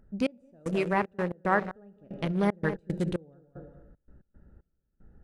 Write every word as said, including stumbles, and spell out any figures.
Did so, he wrapped her in a dark blanket and led her to the door.